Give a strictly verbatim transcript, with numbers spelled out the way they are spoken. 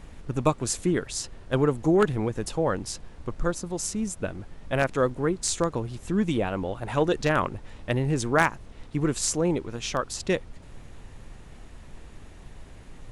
But the buck was fierce, and would have gored him with its horns, but Percival seized them, and after a great struggle he threw the animal and held it down, and in his wrath he would have slain it with a sharp stick.